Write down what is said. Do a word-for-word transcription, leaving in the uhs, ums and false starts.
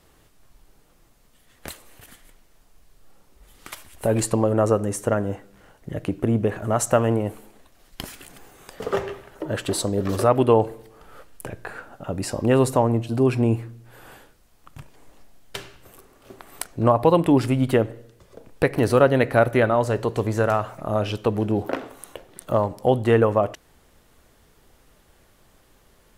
Takisto majú na zadnej strane nejaký príbeh a nastavenie. A ešte som jednu zabudol, tak aby som vám nezostal nič dlžný. No a potom tu už vidíte pekne zoradené karty a naozaj toto vyzerá, že to budú oddeľovať